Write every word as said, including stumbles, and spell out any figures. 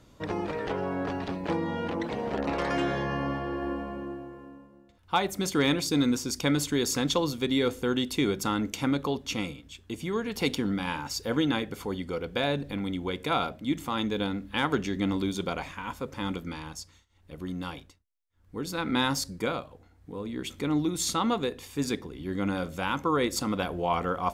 Hi, it's Mister Anderson, and this is Chemistry Essentials video thirty-two. It's on chemical change. If you were to take your mass every night before you go to bed and when you wake up, you'd find that on average you're going to lose about a half a pound of mass every night. Where does that mass go? Well, you're going to lose some of it physically. You're going to evaporate some of that water off